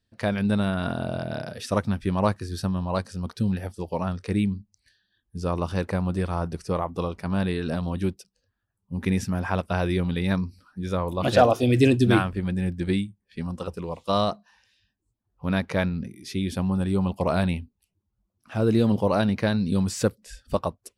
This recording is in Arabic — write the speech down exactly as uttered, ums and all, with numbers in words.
كان عندنا اشتركنا في مراكز يسمى مراكز مكتوم لحفظ القرآن الكريم، جزاه الله خير، كان مديرها الدكتور عبد الله الكمالي، الآن موجود، ممكن يسمع الحلقة هذه يوم من الأيام، جزاه الله خير. ما شاء الله، في مدينة دبي. نعم، في مدينة دبي في منطقة الورقاء. هناك كان شيء يسمونه اليوم القرآني. هذا اليوم القرآني كان يوم السبت فقط،